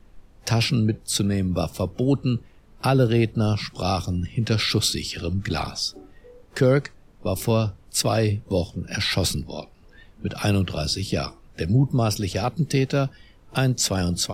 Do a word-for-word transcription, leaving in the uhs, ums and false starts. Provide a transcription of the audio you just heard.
Taschen mitzunehmen war verboten, alle Redner sprachen hinter schusssicherem Glas. Kirk war vor zwei Wochen erschossen worden, mit einunddreißig Jahren. Der mutmaßliche Attentäter, ein zweiundzwanzigjähriger